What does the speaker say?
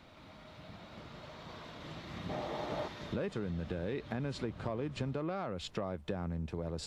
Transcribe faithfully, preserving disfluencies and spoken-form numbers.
Later in the day, Ennersley College and Alara drive down into Ellison.